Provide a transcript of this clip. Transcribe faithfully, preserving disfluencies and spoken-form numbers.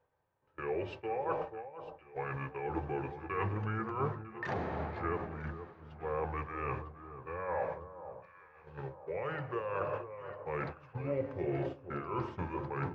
tailstock, line it out about a centimeter, gently slam it in. Now, I'm going to wind back my tool post here so that my